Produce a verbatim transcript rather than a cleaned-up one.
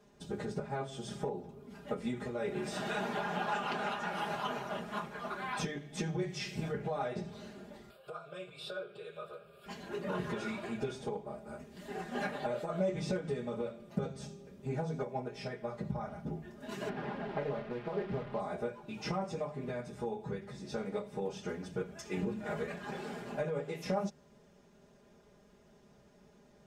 Because the house was full of ukuleles. to, to which he replied, "That may be so, dear mother." Because he, he does talk like that. Uh, "That may be so, dear mother, but he hasn't got one that's shaped like a pineapple." Anyway, they got it plugged live. He tried to knock him down to four quid because it's only got four strings, but he wouldn't have it. Anyway, it trans